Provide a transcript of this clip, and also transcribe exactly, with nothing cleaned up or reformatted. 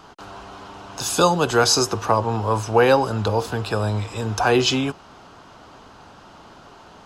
The film addresses the problem of whale and dolphin killing in Taiji.